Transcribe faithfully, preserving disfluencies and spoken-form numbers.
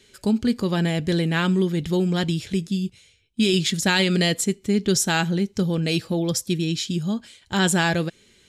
Komplikované byly námluvy dvou mladých lidí, jejichž vzájemné city dosáhly toho nejchoulostivějšího a zároveň